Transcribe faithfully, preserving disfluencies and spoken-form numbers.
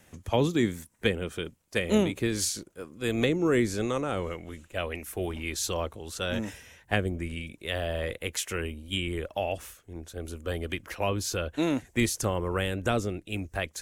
positive benefit, Dan, mm. because the memories, and I know we go in four-year cycles, so mm. having the uh, extra year off in terms of being a bit closer mm. this time around doesn't impact